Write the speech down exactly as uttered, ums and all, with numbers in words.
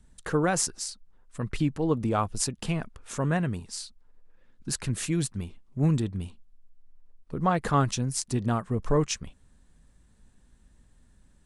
caresses from people of the opposite camp, from enemies. This confused me, wounded me, but my conscience did not reproach me.